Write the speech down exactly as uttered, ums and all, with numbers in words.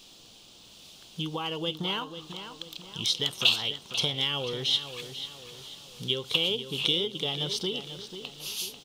You wide awake now? You slept for like ten hours. You okay? You good? You got enough sleep?